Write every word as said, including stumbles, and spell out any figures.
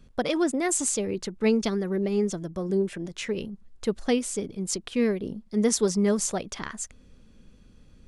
but it was necessary to bring down the remains of the balloon from the tree, to place it in security, and this was no slight task.